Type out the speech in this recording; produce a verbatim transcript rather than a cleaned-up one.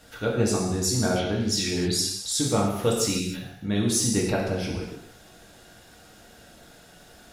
représentent des images religieuses, souvent votives, mais aussi des cartes à jouer.